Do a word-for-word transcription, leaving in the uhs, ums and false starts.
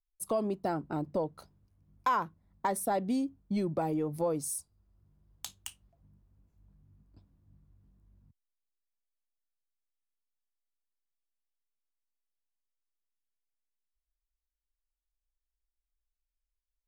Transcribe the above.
come meet am and talk, ah I sabi you by your voice.